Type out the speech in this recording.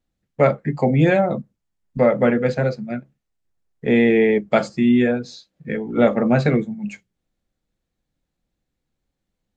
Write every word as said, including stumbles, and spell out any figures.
Va- comida va- varias veces a la semana. Eh, pastillas, eh, la farmacia lo uso mucho.